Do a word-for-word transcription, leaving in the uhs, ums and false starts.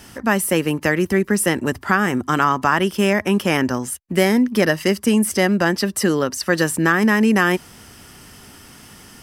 by saving thirty-three percent with Prime on all body care and candles. Then get a fifteen-stem bunch of tulips for just nine ninety-nine.